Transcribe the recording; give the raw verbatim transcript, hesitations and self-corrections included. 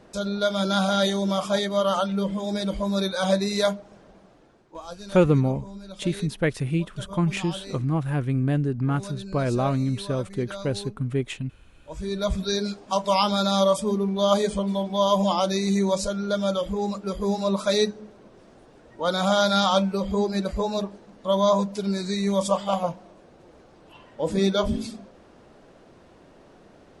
Furthermore, Chief Inspector Heat was conscious of not having mended matters by allowing himself to express a conviction. وفي لفظ أطعمنا رسول الله صلى الله عليه وسلم لحوم لحوم الخيل ونهانا عن لحوم الحمر رواه الترمذي وصححه. وفي لفظ